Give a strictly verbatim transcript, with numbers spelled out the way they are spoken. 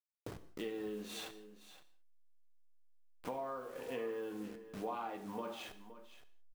is far and wide much